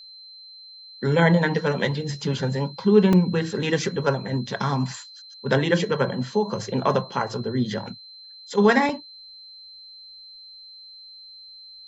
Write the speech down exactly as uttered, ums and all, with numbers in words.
learning and development institutions, including with leadership development, um, with a leadership development focus in other parts of the region. So when I